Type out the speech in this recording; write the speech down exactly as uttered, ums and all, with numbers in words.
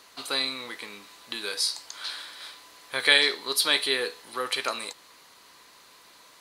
thing, we can do this. Okay, let's make it rotate on the